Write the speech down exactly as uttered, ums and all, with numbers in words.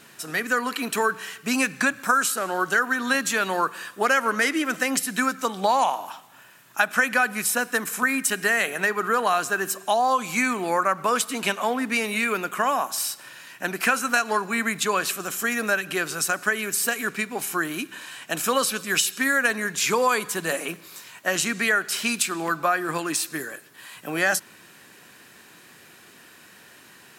And maybe they're looking toward being a good person or their religion or whatever, maybe even things to do with the law. I pray, God, you'd set them free today and they would realize that it's all you, Lord. Our boasting can only be in you and the cross. And because of that, Lord, we rejoice for the freedom that it gives us. I pray you would set your people free and fill us with your spirit and your joy today as you be our teacher, Lord, by your Holy Spirit. And we ask